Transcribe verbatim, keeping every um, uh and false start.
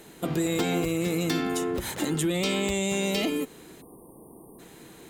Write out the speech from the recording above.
binge and drink.